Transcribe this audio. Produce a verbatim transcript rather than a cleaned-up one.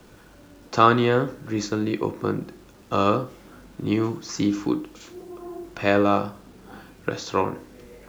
Tania recently opened A New Seafood Paella Restaurant